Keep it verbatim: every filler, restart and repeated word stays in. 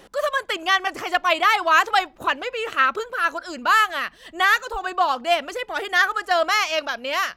ก็ถ้ามันติดงานมันใครจะไปได้วะทำไมขวัญไม่มีหาพึ่งพาคนอื่นบ้างอะน้าก็โทรไปบอกเด็ไม่ใช่ปล่อยให้น้าเขามาเจอแม่เองแบบเนี้ย